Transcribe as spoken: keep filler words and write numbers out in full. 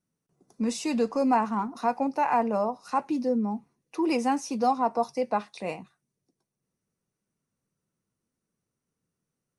Monsieur de Commarin raconta alors, rapidement, tous les incidents rapportés par Claire.